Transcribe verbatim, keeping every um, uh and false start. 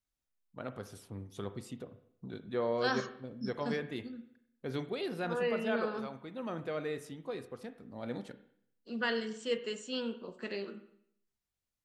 Bueno, pues es un solo quizito. Yo, yo, yo, Ah. yo confío en ti. Es un quiz, o sea, no es un Ay, parcial. O sea, un no. quiz normalmente vale cinco o diez por ciento, no vale mucho. Vale siete cinco creo.